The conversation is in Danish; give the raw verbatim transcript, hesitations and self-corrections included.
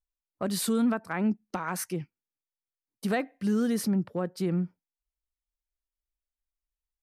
Og desuden var drengen barske. De var ikke blide ligesom min bror Jim.